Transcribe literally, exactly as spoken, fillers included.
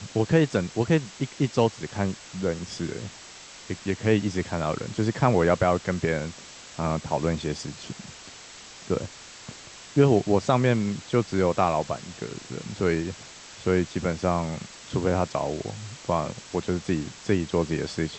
我可以整，我可以一一周只看人一次，也也可以一直看到人，就是看我要不要跟别人呃讨论一些事情。对，因为我我上面就只有大老板一个人，所以所以基本上除非他找我，不然我就是自己自己做自己的事情。